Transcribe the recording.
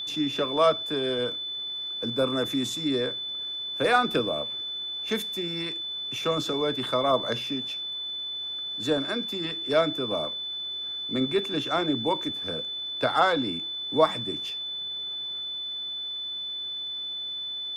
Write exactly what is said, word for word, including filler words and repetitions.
شي شغلات الدرنفيسية فيا انتظار. شفتي شلون سويتي خراب عشك؟ زين انت يا انتظار من قلت لك اني بوقتها تعالي وحدك